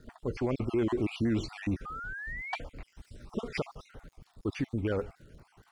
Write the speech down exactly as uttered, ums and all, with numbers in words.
what you want to do is use the quick shot, which you can get